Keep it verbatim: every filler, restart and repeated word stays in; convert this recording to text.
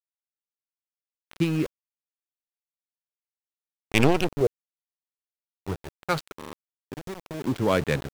he, in order to with the customer, it is important to identify